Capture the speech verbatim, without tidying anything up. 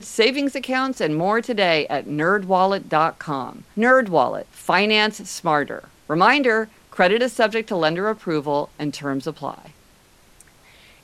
savings accounts, and more today at nerd wallet dot com. NerdWallet. Finance smarter. Reminder, credit is subject to lender approval and terms apply.